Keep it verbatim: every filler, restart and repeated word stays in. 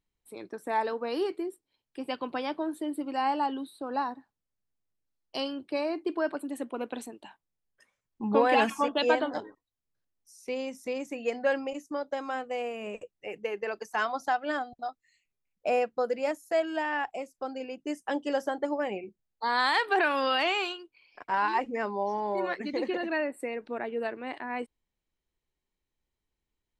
paciente. O sea, la uveitis que se acompaña con sensibilidad de la luz solar, ¿en qué tipo de paciente se puede presentar? Bueno, ¿Con qué, siguiendo, ¿con qué sí, sí, siguiendo el mismo tema de, de, de lo que estábamos hablando, eh, ¿podría ser la espondilitis anquilosante juvenil? Ah, pero bueno. Ay, mi amor. Yo te quiero agradecer por ayudarme a